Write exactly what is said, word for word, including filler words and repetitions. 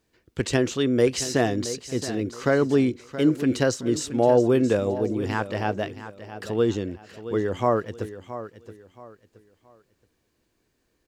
potentially makes potentially sense. Makes it's sense. an incredibly, incredibly infinitesimally small window small when you have to have that, have to have collision, that collision where your heart at the